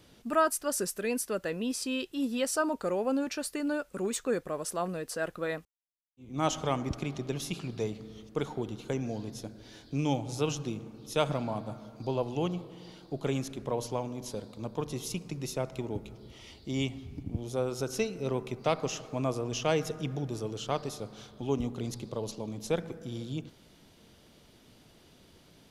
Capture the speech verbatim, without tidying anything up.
Братства, сестринства та місії і є самокерованою частиною Руської православної церкви. Наш храм відкритий для всіх людей, приходять, хай моляться. Но завжди ця громада була в лоні Української православної церкви на протязі всіх тих десятків років. І за, за ці роки також вона залишається і буде залишатися в лоні Української православної церкви і її